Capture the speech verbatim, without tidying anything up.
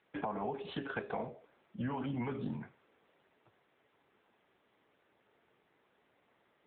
par leur officier traitant, Youri Modine.